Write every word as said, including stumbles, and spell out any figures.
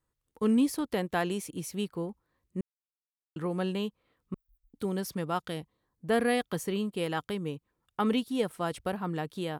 انیس سو تینتالیس عیسوی کو رومل نے تونس میں واقع درۂ قصرین کے علاقے میں امریکی افواج پر حملہ کیا ۔